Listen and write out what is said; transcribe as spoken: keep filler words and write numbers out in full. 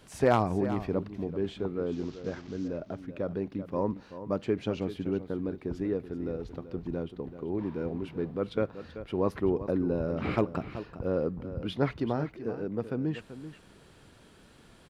ساعة هوني في ربط مباشر لمفتاح من افريكا بانكينغ فهم بعد شوي باش نرجعوا ستوديوهاتنا المركزية في الستارت اب فيلاج. دونك هوني دايوغ مش بعيد برشا باش نواصلوا الحلقة. باش نحكي معاك ما فماش